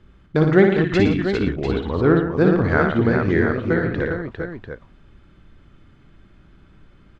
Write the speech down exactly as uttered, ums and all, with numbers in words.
Now drink your tea, said the boy's mother, then perhaps you may hear a fairy tale.